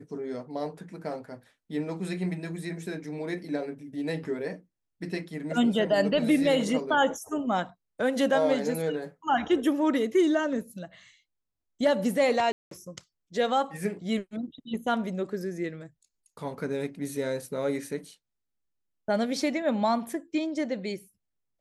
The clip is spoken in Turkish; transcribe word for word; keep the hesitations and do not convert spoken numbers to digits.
kuruyor. Mantıklı kanka. yirmi dokuz Ekim bin dokuz yüz yirmi üçte de Cumhuriyet ilan edildiğine göre bir tek yirmi üç Nisan Önceden de bir bin dokuz yüz yirmi meclis kalır. açsınlar. Önceden Aynen meclis öyle. açsınlar ki Cumhuriyeti ilan etsinler. Ya bize helal olsun. Cevap Bizim yirmi üç Nisan bin dokuz yüz yirmi. kanka demek ki biz yani sınava girsek. Sana bir şey diyeyim mi? Mantık deyince de biz